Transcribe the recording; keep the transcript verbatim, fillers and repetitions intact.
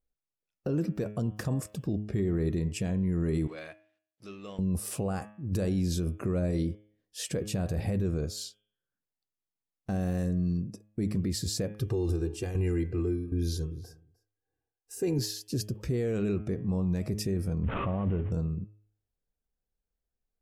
a little bit uncomfortable period in January where the long flat days of grey stretch out ahead of us, and we can be susceptible to the January blues, and things just appear a little bit more negative and harder than